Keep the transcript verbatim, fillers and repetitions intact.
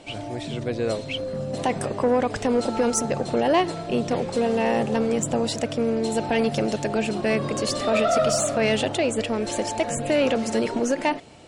Myślę, że będzie dobrze. Tak, około rok temu kupiłam sobie ukulele i to ukulele dla mnie stało się takim zapalnikiem do tego, żeby gdzieś tworzyć jakieś swoje rzeczy i zaczęłam pisać teksty i robić do nich muzykę.